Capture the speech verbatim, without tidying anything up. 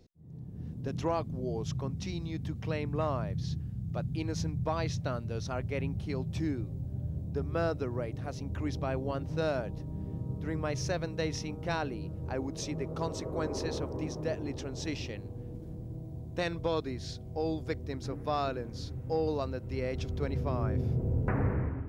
The drug wars continue to claim lives, but innocent bystanders are getting killed too. The murder rate has increased by one third. During my seven days in Cali, I would see the consequences of this deadly transition. Ten bodies, all victims of violence, all under the age of twenty-five.